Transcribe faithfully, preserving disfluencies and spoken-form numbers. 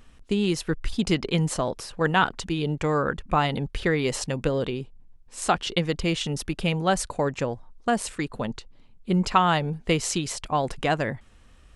These repeated insults were not to be endured by an imperious nobility. Such invitations became less cordial, less frequent. In time, they ceased altogether.